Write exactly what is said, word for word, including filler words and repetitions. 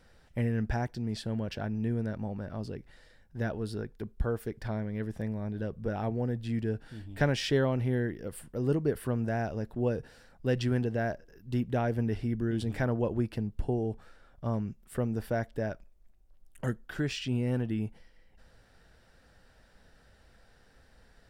And it impacted me so much. I knew in that moment, I was like, that was like the perfect timing. Everything lined it up. But I wanted you to mm-hmm. kind of share on here a, a little bit from that, like what led you into that deep dive into Hebrews and kind of what we can pull um, from the fact that our Christianity